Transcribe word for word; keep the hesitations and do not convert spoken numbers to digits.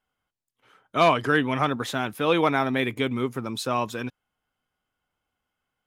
Oh, agreed one hundred percent. Philly went out and made a good move for themselves. And